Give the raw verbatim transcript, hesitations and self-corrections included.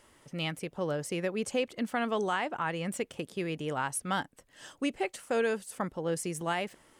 Nancy Pelosi that we taped in front of a live audience at K Q E D last month. We picked photos from Pelosi's life